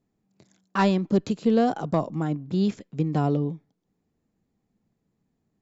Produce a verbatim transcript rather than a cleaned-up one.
I am particular about my Beef Vindaloo